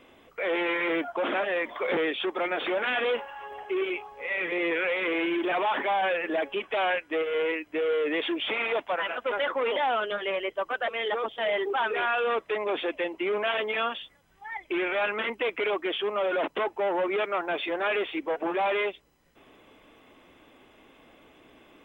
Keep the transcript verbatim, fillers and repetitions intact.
eh, con la, eh, supranacionales y, eh, y la baja, la quita de, de, de subsidios para... Ah, ¿usted es jubilado, no? ¿Le, le tocó también la cosa del P A M I? Jubilado, tengo setenta y un años y realmente creo que es uno de los pocos gobiernos nacionales y populares